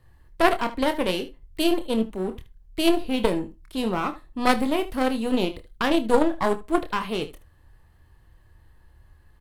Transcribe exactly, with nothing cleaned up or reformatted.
तर आपल्याकडे तीन इनपुट, तीन हिडन किंवा मधले थर युनिट आणि दोन आउटपुट आहेत।